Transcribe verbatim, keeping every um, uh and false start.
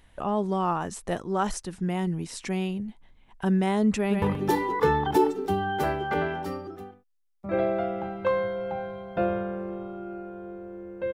All laws that lust of man restrain, a man drank.